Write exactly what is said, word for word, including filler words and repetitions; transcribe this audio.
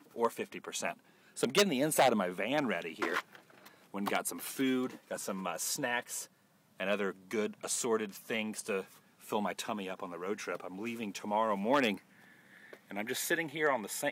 or fifty percent. So I'm getting the inside of my van ready here. When got some food, got some uh, snacks, and other good assorted things to fill my tummy up on the road trip. I'm leaving tomorrow morning, and I'm just sitting here on the